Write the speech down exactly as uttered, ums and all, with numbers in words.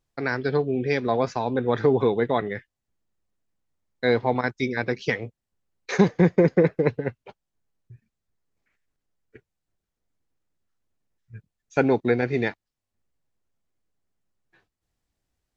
ถ้าน้ำจะท่วมกรุงเทพเราก็ซ้อมเป็นวอเตอร์เวิลด์ไว้ก่อนไงเออพอมาจริงอาจจะแข็งสนุกเลยนะทีเนี้ย